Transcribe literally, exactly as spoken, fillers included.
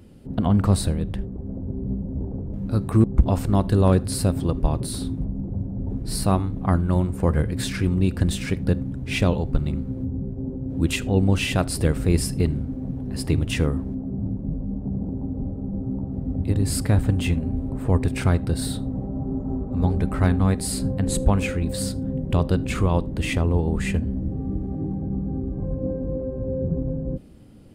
an onchocerid, a group of nautiloid cephalopods. Some are known for their extremely constricted shell opening, which almost shuts their face in as they mature. It is scavenging for detritus among the crinoids and sponge reefs dotted throughout the shallow ocean.